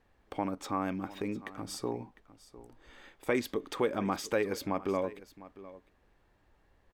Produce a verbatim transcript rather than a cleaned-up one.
Upon a time, I think I saw. Facebook, Twitter, my status, my blog.